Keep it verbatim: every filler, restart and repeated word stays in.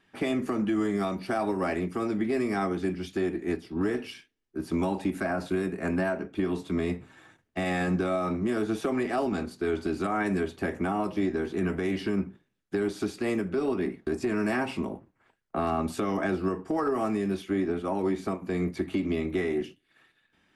came from doing um, travel writing. From the beginning, I was interested. It's rich, it's multifaceted, and that appeals to me. And, um, you know, there's so many elements. There's design, there's technology, there's innovation, there's sustainability. It's international. Um, so as a reporter on the industry, there's always something to keep me engaged.